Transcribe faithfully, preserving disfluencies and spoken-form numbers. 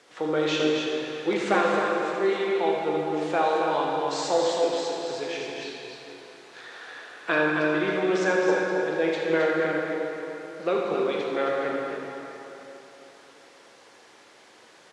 formation, we found that three of them fell on solstice positions. And it even resembled a Native American, local Native American